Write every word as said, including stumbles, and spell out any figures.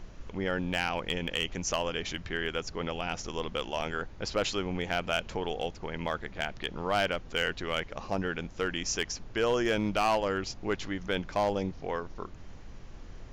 we are now in a consolidation period that's going to last a little bit longer, especially when we have that total altcoin market cap getting right up there to like one hundred thirty-six billion dollars, which we've been calling for for